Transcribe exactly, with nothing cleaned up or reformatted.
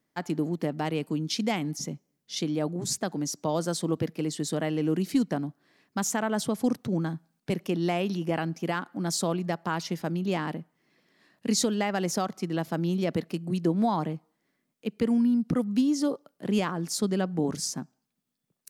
dovute a varie coincidenze. Sceglie Augusta come sposa solo perché le sue sorelle lo rifiutano, ma sarà la sua fortuna, perché lei gli garantirà una solida pace familiare. Risolleva le sorti della famiglia perché Guido muore e per un improvviso rialzo della borsa.